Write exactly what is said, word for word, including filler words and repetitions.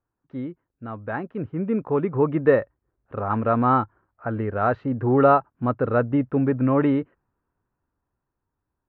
ನಾ ಬ್ಯಾಂಕಿನ್ ಹಿಂದಿನ್ ಖೋಲಿಗ್ ಹೋಗಿದ್ದೆ. ರಾಮ್ ರಾಮ, ಅಲ್ಲಿ ರಾಶಿ ಧೂಳ ಮತ್ ರದ್ದಿ ತುಂಬಿದ್ ನೋಡಿ